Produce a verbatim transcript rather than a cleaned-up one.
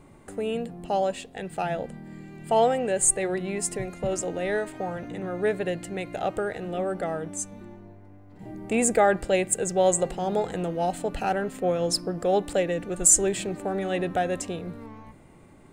cleaned, polished, and filed. Following this, they were used to enclose a layer of horn and were riveted to make the upper and lower guards. These guard plates, as well as the pommel and the waffle pattern foils, were gold-plated with a solution formulated by the team.